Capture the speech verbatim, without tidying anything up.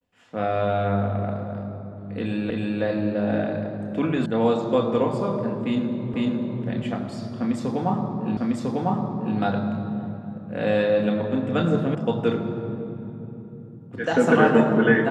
ف ال ال ال طول اللي هو أسبوع الدراسة كان فين فين في عين شمس، خميس وجمعة، الخميس وجمعة الملك. آه لما كنت بنزل خميس بتضرب، كنت يا أحسن ساتر يا رب واحد. ليه؟